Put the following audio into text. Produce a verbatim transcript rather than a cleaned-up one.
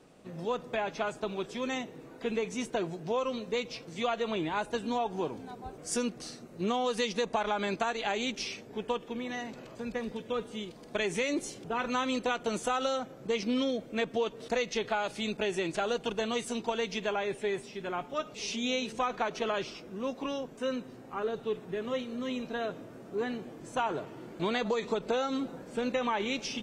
Vot pe această moțiune când există quorum, deci ziua de mâine. Astăzi nu au quorum. Sunt nouăzeci de parlamentari aici, cu tot cu mine, suntem cu toții prezenți, dar n-am intrat în sală, deci nu ne pot trece ca fiind prezenți. Alături de noi sunt colegii de la S O S și de la P O T și ei fac același lucru, sunt alături de noi, nu intră în sală. Nu ne boicotăm, suntem aici și